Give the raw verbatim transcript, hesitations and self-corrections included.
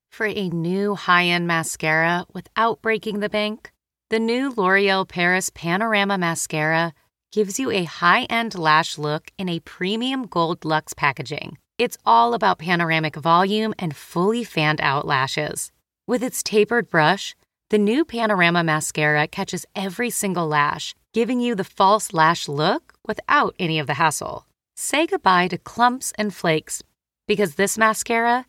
For a new high-end mascara without breaking the bank, the new L'Oreal Paris Panorama Mascara gives you a high-end lash look in a premium gold luxe packaging. It's all about panoramic volume and fully fanned-out lashes. With its tapered brush, the new Panorama Mascara catches every single lash, giving you the false lash look without any of the hassle. Say goodbye to clumps and flakes, because this mascara